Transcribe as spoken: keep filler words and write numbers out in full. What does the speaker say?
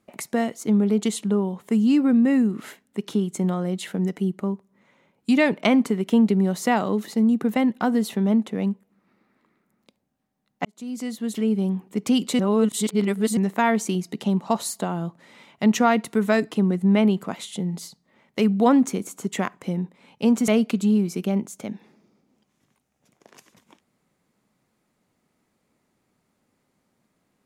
experts in religious law, for you remove the key to knowledge from the people. You don't enter the kingdom yourselves, and you prevent others from entering. As Jesus was leaving, the teachers and the Pharisees became hostile and tried to provoke him with many questions. They wanted to trap him into what they could use against him.